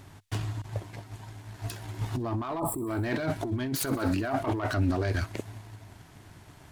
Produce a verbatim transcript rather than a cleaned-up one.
La mala filanera comença a vetllar per la Candelera.